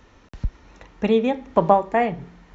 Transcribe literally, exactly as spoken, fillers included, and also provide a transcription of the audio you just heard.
привет поболтаем